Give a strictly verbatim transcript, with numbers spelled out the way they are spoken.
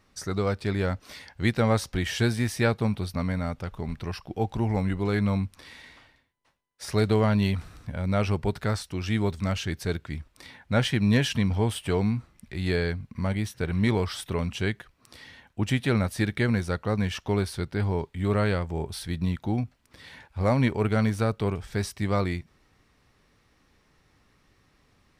sledovatelia. Vítam vás pri šesťdesiatom, to znamená takom trošku okrúhlom jubilejnom sledovaní nášho podcastu Život v našej cerkvi. Naším dnešným hosťom je magister Miloš Stronček, učiteľ na cirkevnej základnej škole svätého Juraja vo Svidníku, hlavný organizátor festivaly